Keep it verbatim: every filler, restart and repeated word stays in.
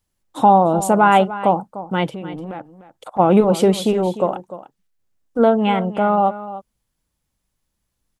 ขอสบายก่อนหมายถึงแบบขออยู่ชิลๆก่อนเลิกงานก็